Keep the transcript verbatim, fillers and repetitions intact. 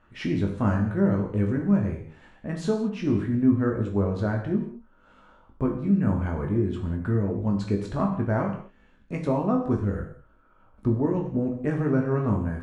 She's a fine girl every way, and so would you if you knew her as well as I do. But you know how it is when a girl once gets talked about. It's all up with her. The world won't ever let her alone after